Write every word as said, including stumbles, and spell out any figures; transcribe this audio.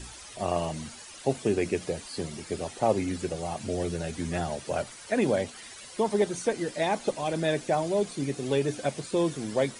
Um, hopefully they get that soon, because I'll probably use it a lot more than I do now. But anyway, don't forget to set your app to automatic download so you get the latest episodes right